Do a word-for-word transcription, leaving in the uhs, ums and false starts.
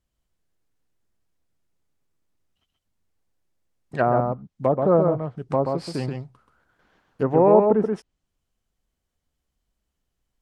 Ah, bacana, me passa sim. Eu vou precisar.